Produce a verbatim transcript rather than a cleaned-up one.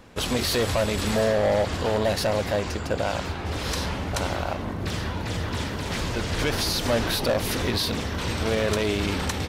Just me see if I need more or less allocated to that. Um, the drift smoke stuff isn't really